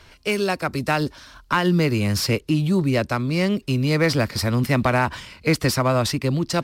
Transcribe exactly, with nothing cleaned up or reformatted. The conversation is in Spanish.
en la capital almeriense. Y lluvia también y nieves las que se anuncian para este sábado, así que mucha